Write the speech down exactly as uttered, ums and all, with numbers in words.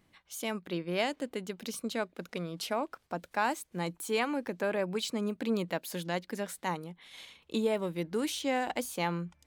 Всем привет! Это «Депрессничок под коньячок», подкаст на темы, которые обычно не принято обсуждать в Казахстане. И я его ведущая Асем.